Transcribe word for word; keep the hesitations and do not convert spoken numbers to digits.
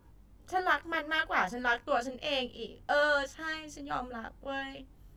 ฉันรักมันมากกว่าฉันรักตัวฉันเองอีกเออใช่ฉันยอมรับเว้ย